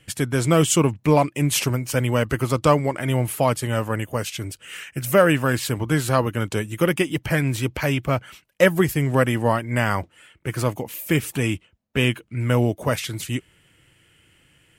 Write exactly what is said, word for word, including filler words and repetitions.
There's no sort of blunt instruments anywhere because I don't want anyone fighting over any questions. It's very, very simple. This is how we're going to do it. You've got to get your pens, your paper, everything ready right now because I've got fifty big Millwall questions for you.